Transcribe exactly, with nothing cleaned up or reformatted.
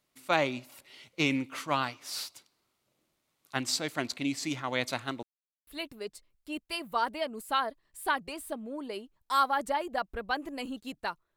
faith in Christ. And so, friends, can you see how we are to handle? ਫਲਿਟ ਵਿੱਚ ਕੀਤੇ ਵਾਅਦੇ ਅਨੁਸਾਰ ਸਾਡੇ ਸਮੂਹ ਲਈ ਆਵਾਜਾਈ ਦਾ ਪ੍ਰਬੰਧ ਨਹੀਂ ਕੀਤਾ।